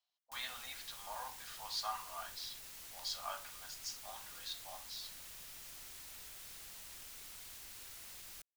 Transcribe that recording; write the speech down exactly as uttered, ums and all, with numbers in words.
We'll leave tomorrow before sunrise, was the alchemist's only response.